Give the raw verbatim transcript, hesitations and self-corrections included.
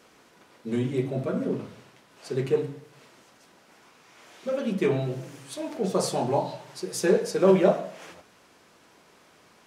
Neuilly et compagnie, là. C'est lesquels? La vérité, on, sans qu'on fasse semblant, c'est là où il y a